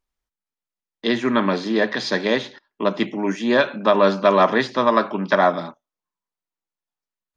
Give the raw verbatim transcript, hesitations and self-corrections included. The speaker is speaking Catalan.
És una masia que segueix la tipologia de les de la resta de la contrada.